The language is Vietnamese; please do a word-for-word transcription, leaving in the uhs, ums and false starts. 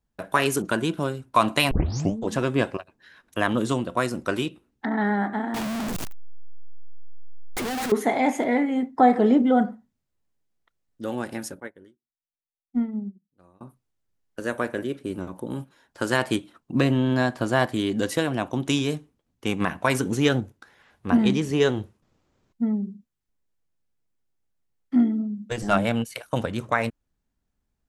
quay dựng clip thôi, content phục vụ cho cái việc là làm nội dung để quay dựng clip. À, à. Chú sẽ sẽ quay clip luôn. Đúng rồi, em sẽ quay clip. Ừ. Đó. Thật ra quay clip thì nó cũng thật ra thì bên thật ra thì đợt trước em làm công ty ấy thì mảng quay dựng riêng, mảng ừ. edit riêng. Ừ. Ừ. Bây giờ em sẽ không phải đi quay.